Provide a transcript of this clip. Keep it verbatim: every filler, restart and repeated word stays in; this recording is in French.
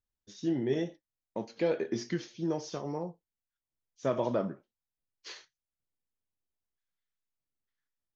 Si, mais en tout cas, est-ce que financièrement, c'est abordable?